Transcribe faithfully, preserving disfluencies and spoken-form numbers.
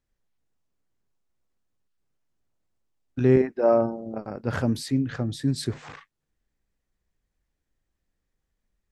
ليه ده؟ ده خمسين خمسين صفر.